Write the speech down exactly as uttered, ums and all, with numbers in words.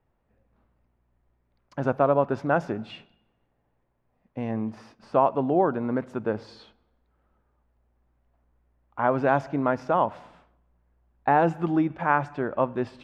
as I thought about this message and sought the Lord in the midst of this, I was asking myself, as the lead pastor of this